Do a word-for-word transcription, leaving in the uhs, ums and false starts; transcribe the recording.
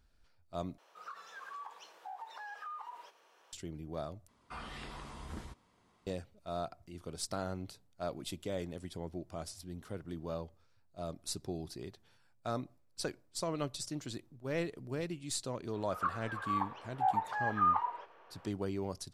Um, extremely well. Yeah, uh, you've got a stand, uh, which again, every time I've walked past, has been incredibly well um, supported. Um, so, Simon, I'm just interested. Where where did you start your life, and how did you how did you come to be where you are today?